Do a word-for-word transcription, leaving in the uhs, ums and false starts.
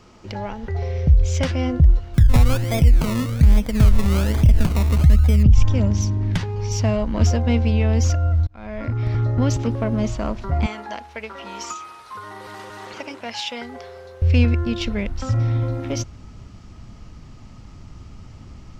run. Second, edit editing. I like my videos at the focus my filming skills. So most of my videos are mostly for myself and not for the views. Second question, favorite YouTubers. Chris